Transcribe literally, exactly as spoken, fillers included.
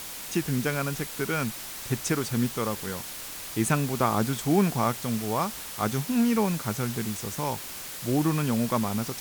같이 등장하는 책들은 대체로 재밌더라고요. 예상보다 아주 좋은 과학 정보와 아주 흥미로운 가설들이 있어서 모르는 용어가 많아서